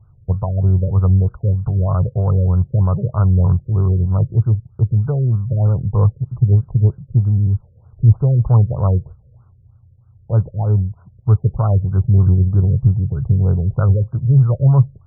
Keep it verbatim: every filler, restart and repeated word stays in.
the body that was a mix of blood, oil, and some other unknown fluid. And like it's a it's a very violent book to the to the to the to the standpoint that like like I was surprised that this movie was getting a P G thirteen rating. So I was like, this is almost